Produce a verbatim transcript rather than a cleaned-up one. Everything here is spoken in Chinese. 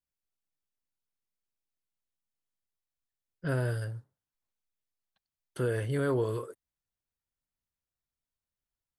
嗯，对，因为我